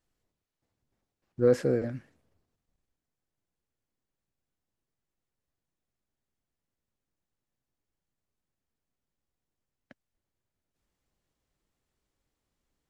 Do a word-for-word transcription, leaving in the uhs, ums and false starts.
Lo eso de...